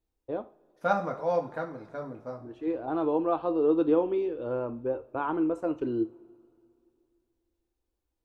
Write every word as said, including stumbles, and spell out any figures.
ايوه. فاهمك، اه مكمل كمل فاهمك. ماشي، انا بقوم رايح احضر الرياضي اليومي، آه، ب- بعمل مثلا في